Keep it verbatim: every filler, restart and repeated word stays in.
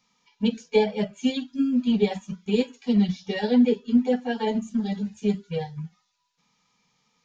Mit der erzielten Diversität können störende Interferenzen reduziert werden.